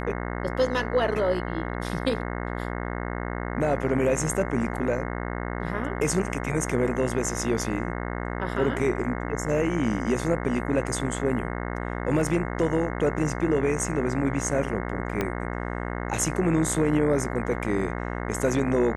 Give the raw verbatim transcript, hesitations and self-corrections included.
Después me acuerdo y... No, pero mira, es esta película. Ajá. Es una que tienes que ver dos veces sí o sí. Ajá. Porque empieza y, y es una película que es un sueño. O más bien todo, tú al principio lo ves y lo ves muy bizarro. Porque así como en un sueño, haz de cuenta que estás viendo